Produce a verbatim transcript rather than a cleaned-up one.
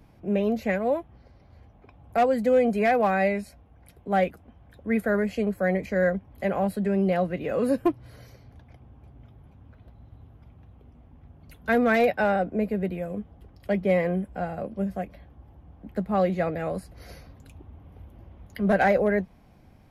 main channel, I was doing D I Ys, like refurbishing furniture, and also doing nail videos. I might uh, make a video again uh, with like the polygel nails, but I ordered